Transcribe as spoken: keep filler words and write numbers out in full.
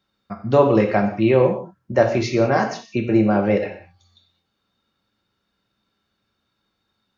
Doble campió d'aficionats i primavera.